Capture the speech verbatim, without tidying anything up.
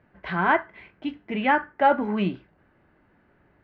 अर्थात कि क्रिया कब हुई।